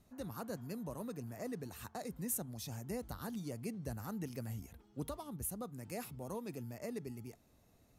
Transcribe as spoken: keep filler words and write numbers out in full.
قدم عدد من برامج المقالب اللي حققت نسب مشاهدات عالية جدا عند الجماهير، وطبعا بسبب نجاح برامج المقالب اللي بي